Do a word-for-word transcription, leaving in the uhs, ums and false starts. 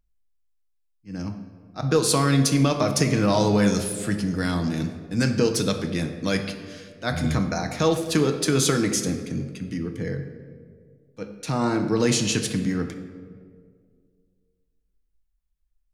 You know, I built Saarinen team up. I've taken it all the way to the freaking ground, man, and then built it up again. Like that can come back. Health to a to a certain extent can can be repaired, but time, relationships can be repaired.